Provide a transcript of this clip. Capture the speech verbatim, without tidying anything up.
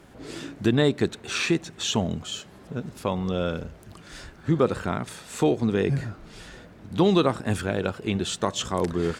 The Naked Shit Songs van uh, Hubert de Graaf. Volgende week ja. donderdag en vrijdag in de Stad Schouwburg